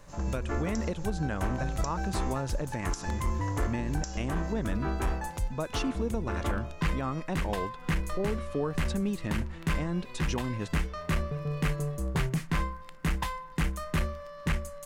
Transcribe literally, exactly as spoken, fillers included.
But when it was known that Bacchus was advancing, men and women, but chiefly the latter, young and old, poured forth to meet him and to join his